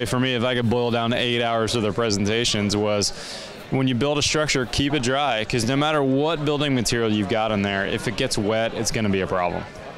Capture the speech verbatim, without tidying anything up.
For me, if I could boil down to eight hours of their presentations, was when you build a structure, keep it dry, because no matter what building material you've got in there, if it gets wet, it's going to be a problem.